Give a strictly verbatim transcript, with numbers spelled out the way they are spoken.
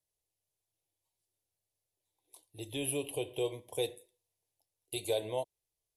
Les deux autres tomes prêtent également